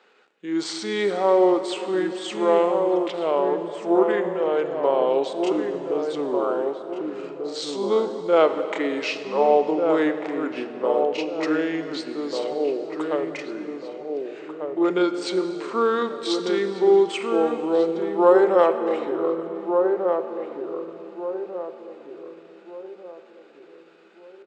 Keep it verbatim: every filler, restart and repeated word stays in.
You see how it sweeps round the town, forty-nine miles to the Missouri. Sloop navigation all the way pretty much drains this whole country. When it's improved, steamboats will run right up here, right up here, right up here.